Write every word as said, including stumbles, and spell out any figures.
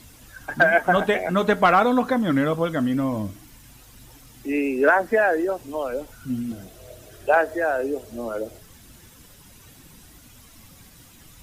¿No te, no te pararon los camioneros por el camino? Y gracias a Dios no, ¿verdad? Mm. Gracias a Dios no, ¿verdad?